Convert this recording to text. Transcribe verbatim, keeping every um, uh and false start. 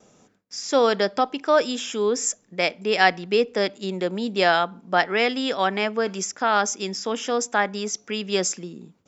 so the topical issues that they are debated in the media but rarely or never discussed in social studies previously